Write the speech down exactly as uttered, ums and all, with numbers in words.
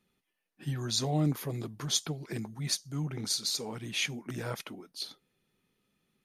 He resigned from the Bristol and West Building Society shortly afterwards.